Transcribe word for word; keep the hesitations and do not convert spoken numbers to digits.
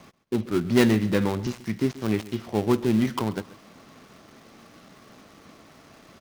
On peut bien évidemment discuter sur les chiffres retenus quant à